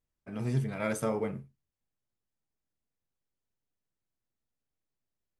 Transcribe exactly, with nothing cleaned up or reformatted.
No sé si al final habrá estado bueno.